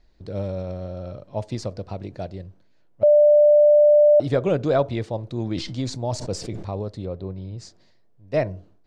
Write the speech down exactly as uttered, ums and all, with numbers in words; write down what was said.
the Office of the Public Guardian. Right? If you're going to do L P A Form two, which gives more specific power to your donees, then